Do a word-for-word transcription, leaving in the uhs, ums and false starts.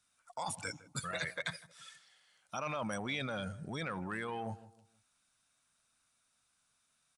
often. Right. I don't know, man. We in a we in a real